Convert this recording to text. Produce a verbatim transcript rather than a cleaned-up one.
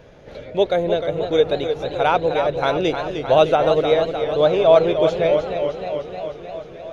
वो कहीं ना कहीं पूरे तरीके से खराब हो गया है, धांधली बहुत ज्यादा हो रही है। तो वहीं और भी कुछ है